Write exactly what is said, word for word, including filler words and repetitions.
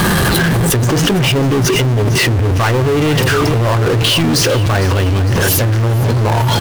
The system handles inmates who have violated or are accused of violating the federal law.